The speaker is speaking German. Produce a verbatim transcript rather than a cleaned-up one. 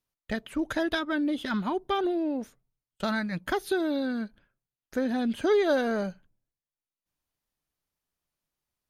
Der Zug hält aber nicht am Hauptbahnhof, sondern in Kassel, Wilhelmshöhe.